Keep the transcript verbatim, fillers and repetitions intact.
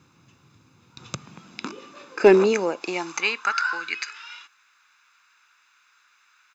камилла и андрей подходит